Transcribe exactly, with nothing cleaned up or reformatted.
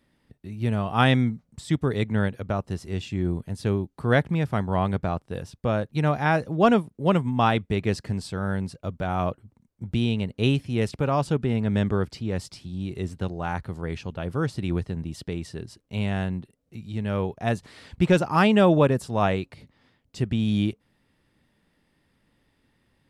you know, I'm super ignorant about this issue, and so correct me if I'm wrong about this, but, you know, as one of one of my biggest concerns about being an atheist, but also being a member of T S T, is the lack of racial diversity within these spaces. And, you know, as because I know what it's like to be